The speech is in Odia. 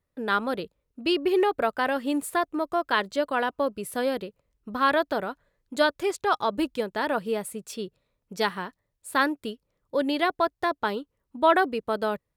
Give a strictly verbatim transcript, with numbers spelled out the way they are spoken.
ନାମରେ ବିଭିନ୍ନ ପ୍ରକାର ହିଂସାତ୍ମକ କାର୍ଯ୍ୟକଳାପ ବିଷୟରେ ଭାରତର ଯଥେଷ୍ଟ ଅଭିଜ୍ଞତା ରହିଆସିଛି, ଯାହା ଶାନ୍ତି ଓ ନିରାପତ୍ତା ପାଇଁ ବଡ଼ ବିପଦ ।